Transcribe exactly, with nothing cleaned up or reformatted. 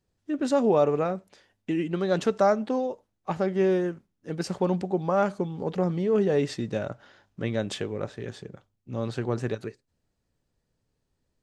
Y empecé a jugar, ¿verdad? Y no me enganchó tanto hasta que empecé a jugar un poco más con otros amigos y ahí sí ya me enganché, por así decirlo. No, no sé cuál sería tu.